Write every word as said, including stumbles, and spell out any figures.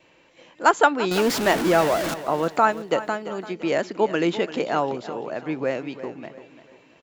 Last time we use map, yeah what? Our time that time no G P S. Go Malaysia K L also everywhere we go map.